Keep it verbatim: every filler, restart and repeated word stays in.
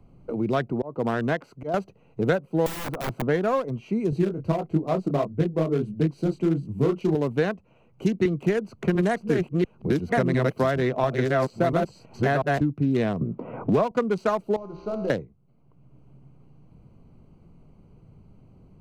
We'd like to welcome our next guest, Yvette Flores Acevedo, and she is here to talk to us about Big Brothers Big Sisters virtual event, Keeping Kids Connected, which is coming up Friday, August seventh at two p.m. Welcome to South Florida Sunday.